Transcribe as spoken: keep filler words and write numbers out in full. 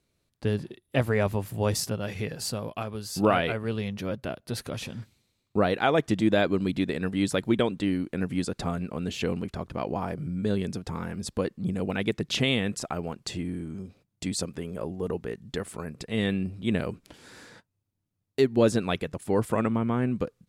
the every other voice that I hear. So I was right. I, I really enjoyed that discussion. Right. I like to do that when we do the interviews. Like, we don't do interviews a ton on the show, and we've talked about why millions of times. But, you know, when I get the chance, I want to do something a little bit different. And, you know, it wasn't like at the forefront of my mind, but